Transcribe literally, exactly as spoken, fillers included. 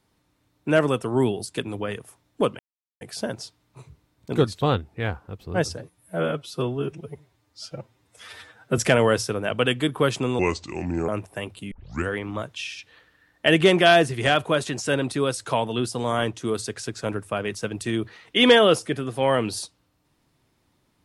Never let the rules get in the way of what makes sense. Good least. Fun. Yeah, absolutely. I say. Absolutely. So that's kind of where I sit on that. But a good question on the list. Thank you very much. And again, guys, if you have questions, send them to us. Call the Lusa line, two oh six, six hundred, five eight seven two. Email us, get to the forums.